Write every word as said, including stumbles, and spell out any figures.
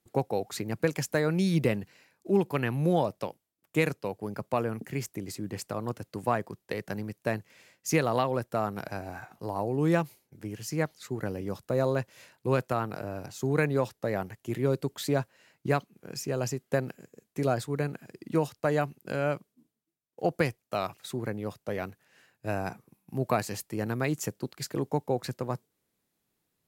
kokouksiin ja pelkästään jo niiden ulkoinen muoto kertoo, kuinka paljon kristillisyydestä on otettu vaikutteita. Nimittäin siellä lauletaan äh, lauluja, virsiä suurelle johtajalle, luetaan äh, suuren johtajan kirjoituksia ja siellä sitten tilaisuuden johtaja äh, opettaa suuren johtajan äh, mukaisesti. Ja nämä itse tutkiskelukokoukset ovat